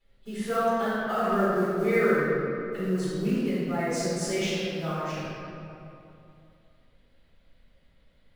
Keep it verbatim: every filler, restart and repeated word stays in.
He felt unutterably weary and was weakened by a sensation of nausea.